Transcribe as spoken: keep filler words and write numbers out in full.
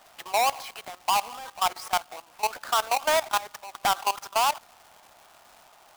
Մոտ, չգիտեմ, պահում են պայուսակում, որքանով է այդ օգտագործված